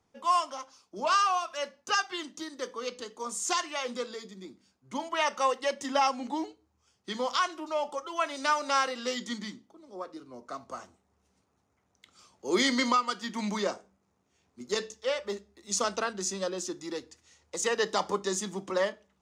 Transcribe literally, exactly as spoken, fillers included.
gonga wawo be tabintinde ko yete konsaria inde leydi ndin dumbuya kaw jetti laamu ngun himo anduno ko dum woni nawnaare leydi ndin ko ngo wadirno campagne o wi mi Mamadi Doumbouya mi jetti e ils sont en train de signaler ce direct essayez de tapoter s'il vous plaît